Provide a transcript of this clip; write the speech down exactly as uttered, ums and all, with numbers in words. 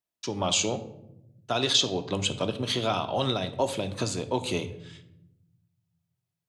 שוב משהו, תהליך שירות, לא משנה, תהליך מחירה, אונליין, אופליין, כזה, אוקיי.